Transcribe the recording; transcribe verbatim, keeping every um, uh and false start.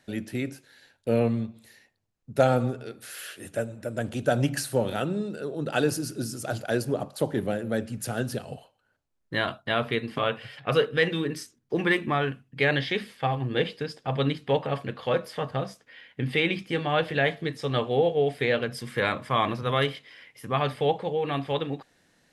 Realität, ähm, dann, dann, dann, dann geht da nichts voran und alles ist, ist, ist halt alles nur Abzocke, weil, weil die zahlen es ja auch. Ja, ja, auf jeden Fall. Also wenn du ins, unbedingt mal gerne Schiff fahren möchtest, aber nicht Bock auf eine Kreuzfahrt hast, empfehle ich dir mal vielleicht mit so einer Ro-Ro-Fähre zu fahren. Also da war ich, ich war halt vor Corona und vor dem